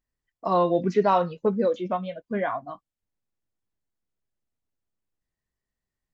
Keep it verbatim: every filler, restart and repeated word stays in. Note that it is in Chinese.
呃，我不知道你会不会有这方面的困扰呢？